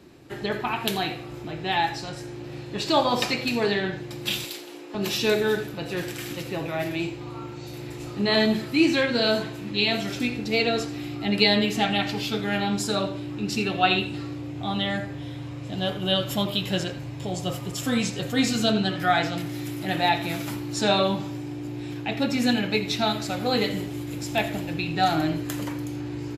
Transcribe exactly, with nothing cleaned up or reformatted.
They're popping like like that, so that's, they're still a little sticky where they're from the sugar, but they're they feel dry to me. And then these are the yams or sweet potatoes, and again, these have natural sugar in them, so you can see the white on there, and they, they look funky because it pulls the it's freeze it freezes them and then it dries them in a vacuum. So I put these in in a big chunk, so I really didn't expect them to be done.